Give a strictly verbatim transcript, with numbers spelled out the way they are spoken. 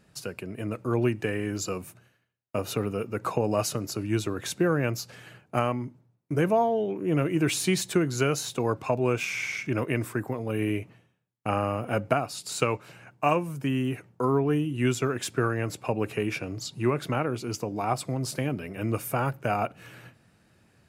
In, in the early days of of sort of the, the coalescence of user experience, um, they've all, you know, either ceased to exist or publish, you know, infrequently uh, at best. So of the early user experience publications, U X Matters is the last one standing. And the fact that